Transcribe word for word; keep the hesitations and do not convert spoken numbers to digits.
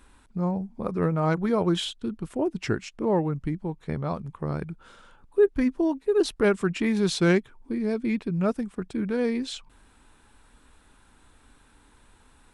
No, Mother and I, we always stood before the church door when people came out and cried, "Good people, give us bread for Jesus' sake. We have eaten nothing for two days."